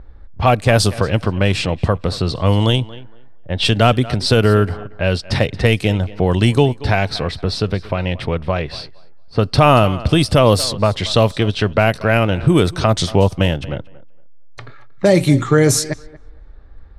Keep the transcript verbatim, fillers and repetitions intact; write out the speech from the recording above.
Podcast is for informational purposes only and should not be considered as ta- taken for legal, tax, or specific financial advice. So, Tom, please tell us about yourself. Give us your background and who is Conscious Wealth Management. Thank you, Chris.